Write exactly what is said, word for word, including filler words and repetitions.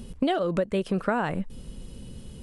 No, but they can cry.